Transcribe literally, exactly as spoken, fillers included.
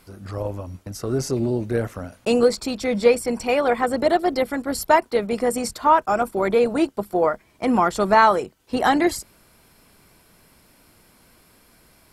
that drove them. And so this is a little different. English teacher Jason Taylor has a bit of a different perspective because he's taught on a four-day week before in Marshall Valley. He understands